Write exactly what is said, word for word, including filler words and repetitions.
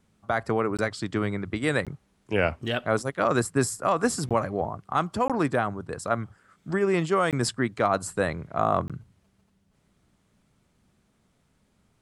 back to what it was actually doing in the beginning. Yeah. Yep. I was like, oh, this, this, oh, this is what I want. I'm totally down with this. I'm really enjoying this Greek gods thing. Um,